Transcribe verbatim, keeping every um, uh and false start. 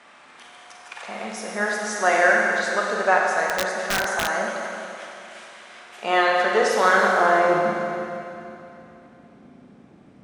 Okay, so here's the Slayer. Just look to the back side. Here's the front side. And for this one, I